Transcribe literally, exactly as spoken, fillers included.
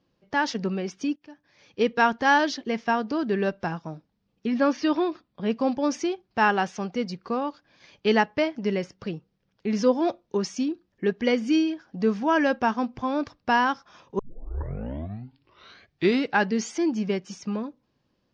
tâches domestiques et partagent les fardeaux de leurs parents. Ils en seront récompensés par la santé du corps et la paix de l'esprit. Ils auront aussi le plaisir de voir leurs parents prendre part au et à de sains divertissements